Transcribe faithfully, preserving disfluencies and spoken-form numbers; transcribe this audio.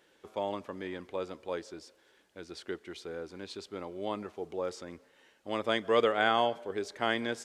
fallen from me in pleasant places, as the scripture says. And it's just been a wonderful blessing. I want to thank Brother Al for his kindness.